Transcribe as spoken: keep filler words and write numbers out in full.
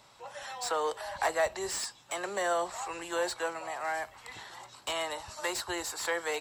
So I got this in the mail from the U S government, right? And basically it's a survey